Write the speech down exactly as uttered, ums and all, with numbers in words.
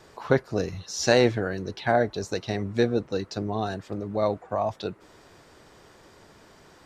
quickly savouring the characters that came vividly to mind from the well-crafted